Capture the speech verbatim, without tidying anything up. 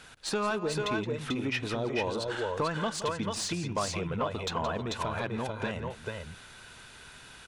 So I went so in, I went foolish in, as I was, as I was, though I must though have been seen by him another time if I had not then.